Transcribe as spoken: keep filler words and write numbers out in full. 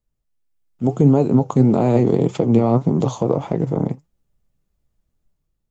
ممكن مد... ممكن آه، أيوة أيوة، فاهم ليه عارف مضخات أو حاجة، فاهم.